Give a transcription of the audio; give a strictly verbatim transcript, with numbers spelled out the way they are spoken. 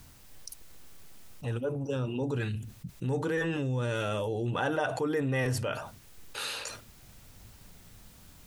الواد ده مجرم، مجرم و... ومقلق كل الناس بقى.